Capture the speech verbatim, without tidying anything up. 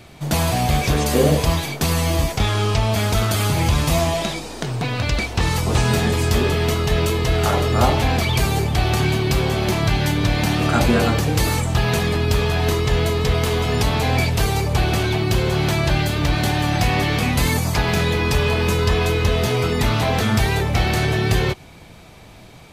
そして少しずつ顔が浮かび上がっています。